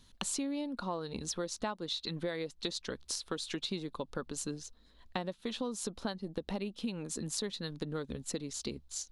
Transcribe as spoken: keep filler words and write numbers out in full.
Assyrian colonies were established in various districts for strategical purposes, and officials supplanted the petty kings in certain of the northern city-states.